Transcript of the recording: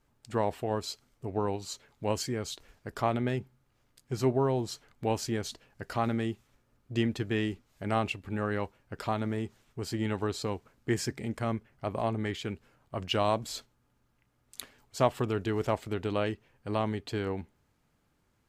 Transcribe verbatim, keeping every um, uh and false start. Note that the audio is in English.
Draw forth the world's wealthiest economy. Is the world's wealthiest economy deemed to be an entrepreneurial economy with a universal basic income and the automation of jobs? Without further ado, without further delay, allow me to